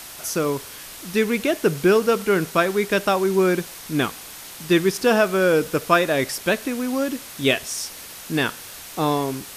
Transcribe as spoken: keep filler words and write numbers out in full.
So, did we get the build-up during fight week I thought we would? No. Did we still have a, the fight I expected we would? Yes. Now, um,